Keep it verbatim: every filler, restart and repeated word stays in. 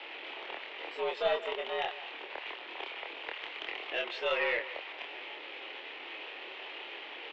So we saw you take a nap. And I'm still here.